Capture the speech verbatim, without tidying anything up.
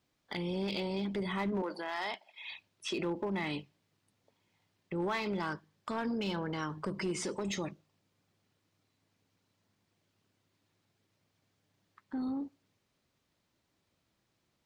Ê, ê, bây giờ hai một rồi đấy. Chị đố câu này. Đố em là con mèo nào cực kỳ sợ con chuột? Ừ.